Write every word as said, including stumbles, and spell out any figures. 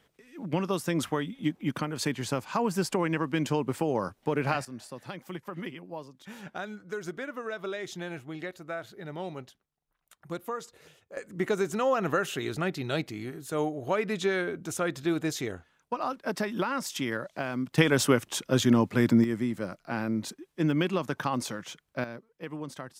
one of those things where you, you kind of say to yourself, how has this story never been told before? But it hasn't. So thankfully for me, it wasn't. And there's a bit of a revelation in it. We'll get to that in a moment. But first, because it's no anniversary, it was nineteen ninety. So why did you decide to do it this year? Well, I'll, I'll tell you, last year, um, Taylor Swift, as you know, played in the Aviva. And in the middle of the concert, uh, everyone started